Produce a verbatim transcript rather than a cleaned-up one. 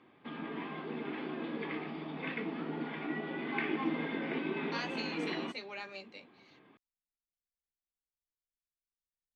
Ah, sí, sí, seguramente.